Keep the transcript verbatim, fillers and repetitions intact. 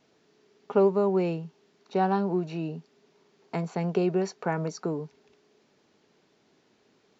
Clover Way Jalan Uji and Saint Gabriel's Primary School